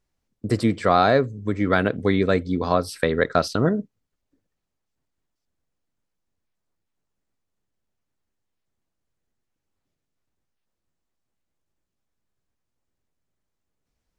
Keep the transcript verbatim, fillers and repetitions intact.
Did you drive? Would you rent it? Were you like U-Haul's favorite customer?